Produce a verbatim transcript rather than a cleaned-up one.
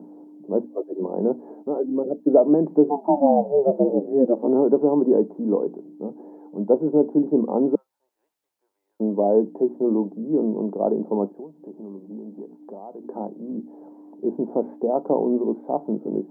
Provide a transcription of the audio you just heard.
Weißt du, was ich meine? Also man hat gesagt, Mensch, das ist davon, dafür haben wir die I T-Leute. Ne? Und das ist natürlich im Ansatz, weil Technologie und, und gerade Informationstechnologie und jetzt gerade K I ist ein Verstärker unseres Schaffens und ist